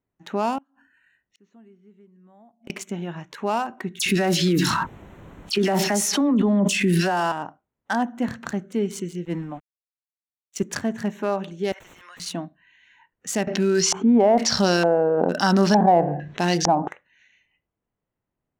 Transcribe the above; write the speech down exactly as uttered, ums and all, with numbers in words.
Toi, ce sont les événements extérieurs à toi que tu vas vivre et la façon dont tu vas interpréter ces événements. C'est très très fort lié à tes émotions. Ça peut aussi être euh, un mauvais rêve, par exemple.